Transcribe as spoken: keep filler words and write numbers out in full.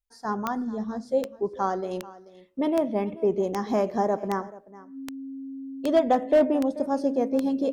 सामान यहाँ से उठा लें, मैंने रेंट पे देना है घर अपना। इधर डॉक्टर भी मुस्तफ़ा से कहते हैं कि